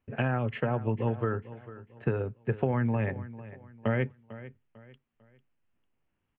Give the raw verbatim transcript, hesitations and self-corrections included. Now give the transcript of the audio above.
Al traveled over to the foreign land, right?